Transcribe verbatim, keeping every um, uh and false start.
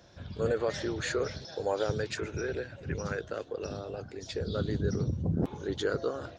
Nu ne va fi ușor, vom avea meciuri grele, prima etapă la, la Clinceni, la liderul Ligii a doua.